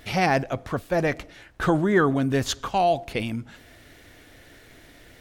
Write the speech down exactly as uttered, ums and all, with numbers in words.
had a prophetic career when this call came.